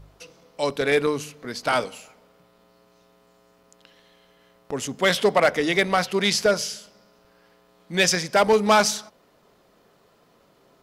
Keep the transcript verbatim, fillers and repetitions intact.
hoteleros prestados. Por supuesto, para que lleguen más turistas, necesitamos más